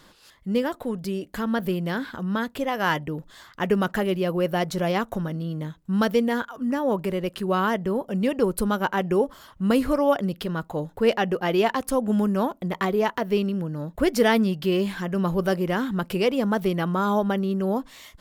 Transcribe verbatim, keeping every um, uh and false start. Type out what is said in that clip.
Nĩ gakundi ka mathĩna makĩraga andũ, andũ makageria gwetha njĩra ya kũmanina. Mathĩna na wongerereki wa andũ nĩ ũndũ ũtũmaga andũ maihũrwo nĩ kĩmako. Kwĩ andũ arĩa atongu mũno na arĩa athĩni mũno. Kwĩ njĩra nyingĩ andũ mahũthagĩra makĩgeria mathĩna mao maninwo,